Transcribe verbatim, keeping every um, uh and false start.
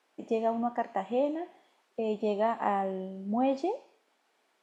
llega uno a Cartagena, eh, llega al muelle